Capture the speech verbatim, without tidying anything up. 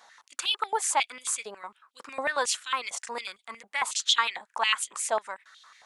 The table was set in the sitting room, with Marilla's finest linen and the best china, glass, and silver.